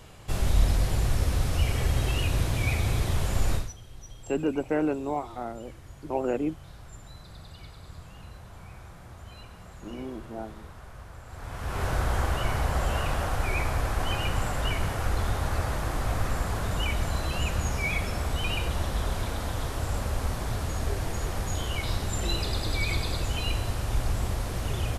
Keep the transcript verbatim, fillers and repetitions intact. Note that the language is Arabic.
تصدق ده فعلا نوع نوع غريب. مم، يعني